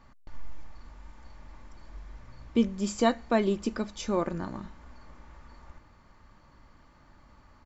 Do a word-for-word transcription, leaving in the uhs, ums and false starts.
пятьдесят политиков черного